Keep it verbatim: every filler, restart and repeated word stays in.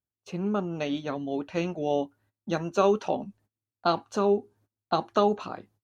請問你有無聽過印洲塘、鴨洲、鴨兜牌